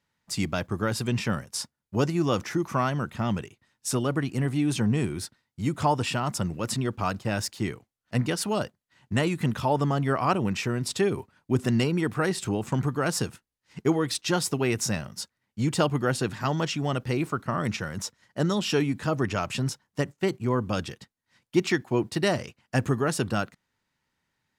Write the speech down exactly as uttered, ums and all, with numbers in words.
To you by Progressive Insurance. Whether you love true crime or comedy, celebrity interviews or news, you call the shots on what's in your podcast queue. And guess what? Now you can call them on your auto insurance too with the Name Your Price tool from Progressive. It works just the way it sounds. You tell Progressive how much you want to pay for car insurance, and they'll show you coverage options that fit your budget. Get your quote today at progressive dot com.